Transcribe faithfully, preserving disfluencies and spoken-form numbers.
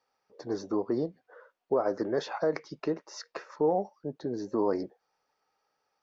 n tnezduɣin weɛden acḥal n tikkelt seg Keffu n tnezduɣin.